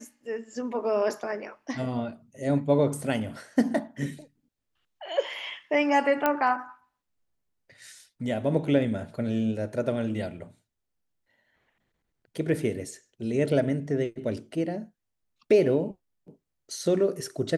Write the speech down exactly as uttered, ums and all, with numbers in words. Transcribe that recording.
es un poco extraño. No, es un poco extraño. Venga, te toca. Ya, vamos con la misma, con el la trata con el diablo. ¿Qué prefieres? ¿Leer la mente de cualquiera, pero solo escuchar